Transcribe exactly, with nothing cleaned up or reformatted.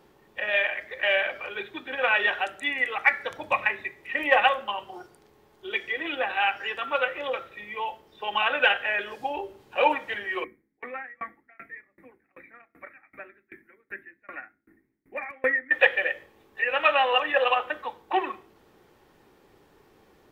laisku diriraya haddii lacagta ku baxaysa keliya hal maamul la gelin lahaa ciidamada in la siiyo Soomaalida ee lagu hawlgeliyo wallahi waan ku dhaartay rasuulka al-shabaab barnaamij baa laga soo lagu sajeesan lahaa waxa weeye mid kale ciidamada laba iyo labaatan kun